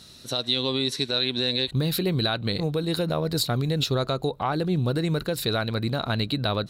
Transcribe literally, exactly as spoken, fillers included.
साथियों को भी इसकी तरगीब देंगे। महफिल मिलाद में मुबल्लिग दावत इस्लामी ने शुरका को आलमी मदनी मरकज़ फैज़ान मदीना आने की दावत